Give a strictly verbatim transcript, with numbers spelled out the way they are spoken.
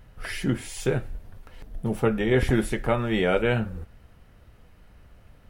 skjutse. Noe for det skjutse kan videre